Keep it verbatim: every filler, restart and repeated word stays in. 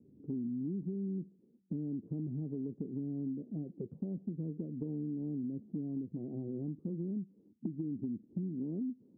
to meetings and come have a look around at the classes I've got going on. Next round of my I A M program begins in Q one.